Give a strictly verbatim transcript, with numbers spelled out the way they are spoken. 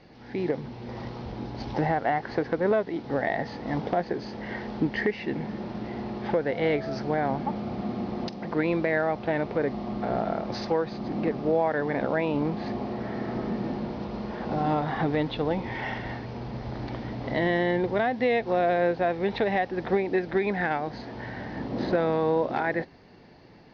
feed them to have access, because they love to eat grass, and plus it's nutrition for the eggs as well. A green barrel, plan to put a uh, source to get water when it rains uh, eventually. And what I did was I eventually had this green this greenhouse, so I just